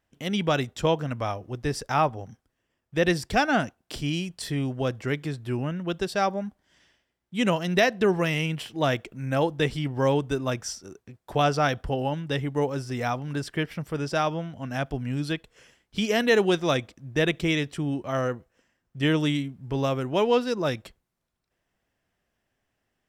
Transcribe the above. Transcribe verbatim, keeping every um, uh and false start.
anybody talking about with this album that is kind of key to what Drake is doing with this album. You know, in that deranged, like, note that he wrote, that, like, quasi-poem that he wrote as the album description for this album on Apple Music, he ended it with, like, dedicated to our dearly beloved, what was it, like,